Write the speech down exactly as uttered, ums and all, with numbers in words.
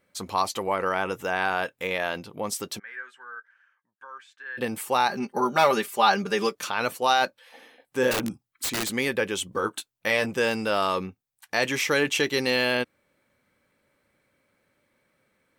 some pasta water out of that, and once the tomatoes were bursted and flattened, or not really flattened, but they looked kind of flat, then, excuse me, I just burped, and then um, add your shredded chicken in.